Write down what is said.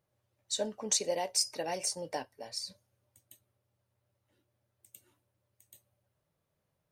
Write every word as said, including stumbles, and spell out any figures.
Són considerats treballs notables.